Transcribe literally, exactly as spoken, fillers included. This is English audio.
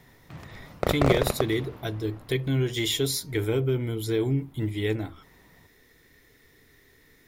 Klinger studied at the Technologisches Gewerbemuseum in Vienna.